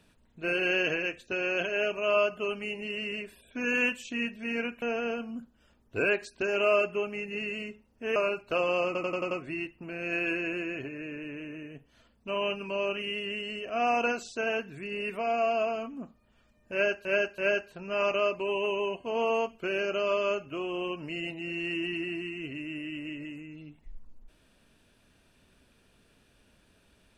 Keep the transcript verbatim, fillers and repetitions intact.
Dextera Domini fecit virtutem, dextera Domini exaltavit me. Non moriar sed vivam, et et et narrabo opera Domini.